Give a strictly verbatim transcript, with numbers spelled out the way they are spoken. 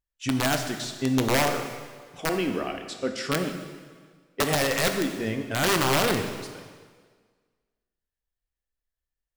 gymnastics in the water, pony rides, a train. It had everything, and I didn't know any of those things.